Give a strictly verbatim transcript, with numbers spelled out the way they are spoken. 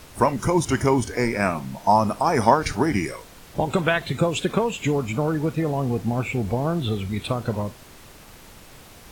From Coast to Coast A M on iHeartRadio. Welcome back to Coast to Coast. George Noory with you, along with Marshall Barnes, as we talk about